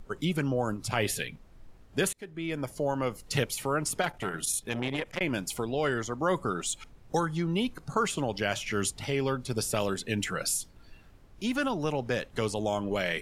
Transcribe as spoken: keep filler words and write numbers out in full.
or even more enticing. This could be in the form of tips for inspectors, immediate payments for lawyers or brokers, or unique personal gestures tailored to the seller's interests. Even a little bit goes a long way,